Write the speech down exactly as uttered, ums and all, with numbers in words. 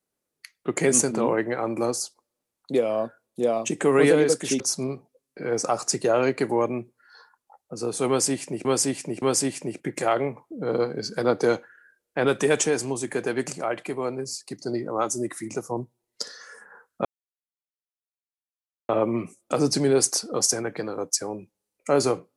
Du kennst den Mhm. traurigen Anlass. Ja, ja. Chick Corea ist Chick. gestorben, er ist achtzig Jahre geworden. Also soll man sich nicht, man sich nicht, man sich nicht beklagen. Er ist einer der, einer der Jazzmusiker, der wirklich alt geworden ist. Es gibt ja nicht wahnsinnig viel davon. Ähm, also zumindest aus seiner Generation. Also